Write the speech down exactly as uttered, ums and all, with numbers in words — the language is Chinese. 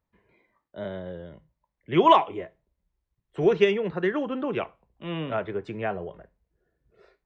嗯、呃，刘老爷昨天用他的肉炖豆角，嗯啊，这个惊艳了我们。